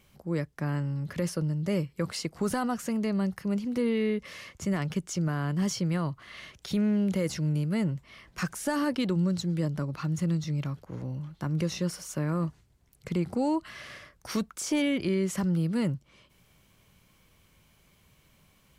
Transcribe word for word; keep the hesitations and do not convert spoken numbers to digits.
약간 그랬었는데 역시 고삼 학생들만큼은 힘들지는 않겠지만 하시며 김대중님은 박사학위 논문 준비한다고 밤새는 중이라고 남겨주셨었어요. 그리고 구칠일삼님은